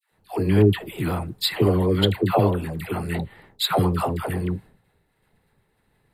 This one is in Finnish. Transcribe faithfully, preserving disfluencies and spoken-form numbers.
on nyt ja silloin oli myöskin taloudellinen tilanne samankaltainen.